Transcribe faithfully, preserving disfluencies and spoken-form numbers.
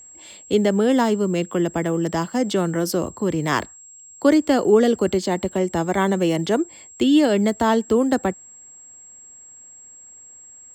இந்த மீளாய்வு மேற்கொள்ளப்பட உள்ளதாக ஜான் ரொசோ கூறினார். குறித்த ஊழல் குற்றச்சாட்டுகள் தவறானவை என்றும் தீய எண்ணத்தால் தூண்டப்பட்ட